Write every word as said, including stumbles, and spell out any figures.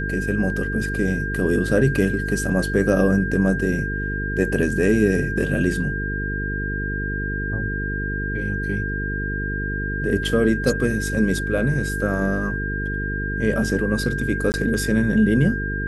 que es el motor pues que, que voy a usar y que es el que está más pegado en temas de, de tres D y de, de realismo. Ah, ok, ok. De hecho, ahorita pues en mis planes está eh, hacer unos certificados que ellos tienen en línea